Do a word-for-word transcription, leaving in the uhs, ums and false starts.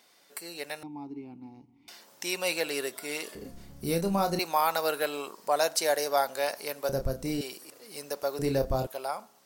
என்னென்ன மாதிரியான தீமைகள் இருக்குது, எது மாதிரி மாணவர்கள் வளர்ச்சி அடைவாங்க என்பதை பற்றி இந்த பகுதியில் பார்க்கலாம்.